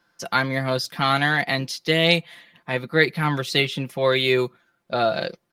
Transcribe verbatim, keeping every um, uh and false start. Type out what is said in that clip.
I'm your host, Connor, and today I have a great conversation for you. Uh,